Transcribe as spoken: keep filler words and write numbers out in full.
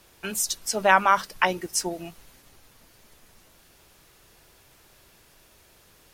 Ernst zur Wehrmacht eingezogen.